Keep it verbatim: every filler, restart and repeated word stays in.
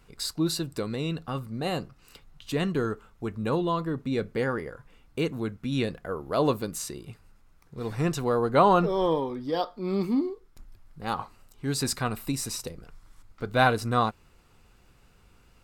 exclusive domain of men. Gender would no longer be a barrier. It would be an irrelevancy. Little hint of where we're going. Oh, yep. Mm-hmm. Now, here's his kind of thesis statement. But that is not